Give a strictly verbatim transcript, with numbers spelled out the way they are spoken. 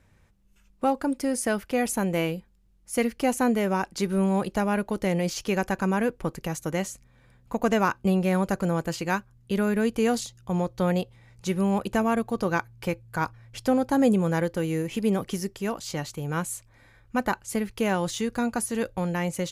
Welcome to Self-Care Sunday。セルフケアサンデーは自分をいたわることへの意識が高まるポッドキャストです。ここでは人間オタクの私がいろいろいてよしをモットーに自分をいたわることが結果、人のためにもなるという日々の気づきをシェアしています。また、セルフケアを習慣化するオンラインセッ